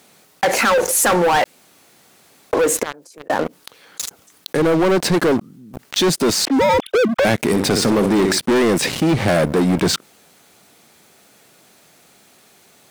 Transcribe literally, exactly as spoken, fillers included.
account somewhat what was done to them. And I want to take a just a small back into some of the experience he had that you described.